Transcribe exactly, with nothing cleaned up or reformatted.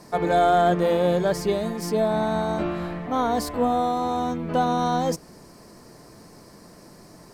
Habla de la ciencia, más cuánta